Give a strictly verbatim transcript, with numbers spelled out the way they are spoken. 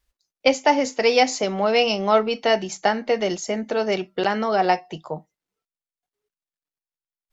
Estas estrellas se mueven en órbita distante del centro del plano galáctico.